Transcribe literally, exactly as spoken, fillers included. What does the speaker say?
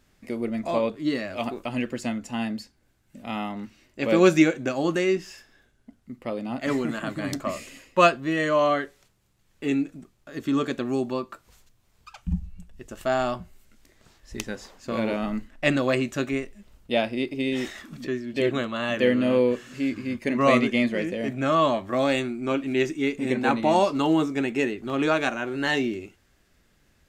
It would have been called oh, yeah, one hundred percent of the times. Um, if it was the the old days, probably not. It wouldn't have gotten called. But V A R, in if you look at the rule book, it's a foul. Jesus. So but, um, and the way he took it. Yeah, he he. there, there no he, he couldn't bro, play any games right there. No, bro, and no, in, this, in that ball, games. No one's gonna get it. No le iba a agarrar a nadie.